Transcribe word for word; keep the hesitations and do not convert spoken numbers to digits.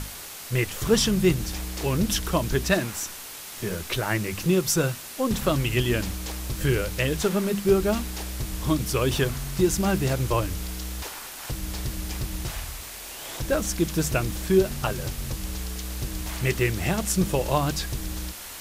Mit frischem Wind und Kompetenz. Für kleine Knirpse und Familien. Für ältere Mitbürger und solche, die es mal werden wollen. Das gibt es dann für alle. Mit dem Herzen vor Ort